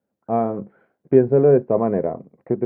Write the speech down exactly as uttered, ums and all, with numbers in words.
Ah, piénsalo de esta manera. ¿Qué te